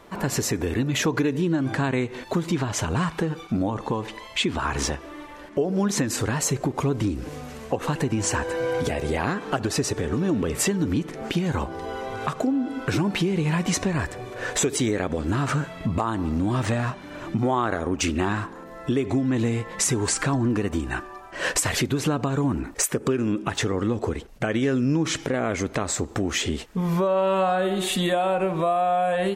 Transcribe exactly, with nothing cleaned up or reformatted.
Tata să se dărâme și o grădină în care cultiva salată, morcovi și varză. Omul se însurase cu Clodin, o fată din sat, iar ea adusese pe lume un băiețel numit Pierrot. Acum Jean-Pierre era disperat. Soția era bolnavă, bani nu avea, moara ruginea, legumele se uscau în grădină. S-ar fi dus la baron, stăpânul acelor locuri, dar el nu-și prea ajuta supușii. Vai și iar vai,